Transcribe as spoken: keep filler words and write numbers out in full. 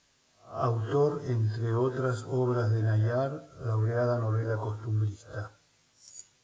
autor, entre otras obras de Nayar, laureada novela costumbrista.